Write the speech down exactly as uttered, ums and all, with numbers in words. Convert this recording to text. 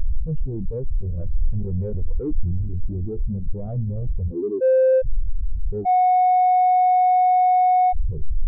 Essentially both syrups and were made of oatmeal with the addition of dry milk and a little